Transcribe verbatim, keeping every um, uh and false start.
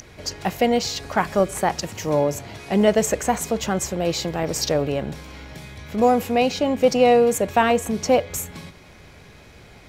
A finished, crackled set of drawers, another successful transformation by Rust-Oleum. For more information, videos, advice and tips,